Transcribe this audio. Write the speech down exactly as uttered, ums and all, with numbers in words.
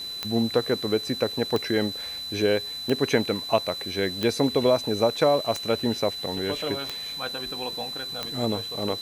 bum, takéto veci, tak nepočujem, že nepočujem ten atak, že kde som to vlastne začal a stratím sa v tom. Vieš, potrebuješ keď... mať, aby to bolo konkrétne, aby to áno, išlo. Áno,